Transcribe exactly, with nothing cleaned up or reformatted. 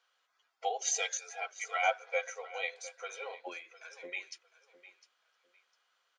Both sexes have drab ventral wings, presumably as a means.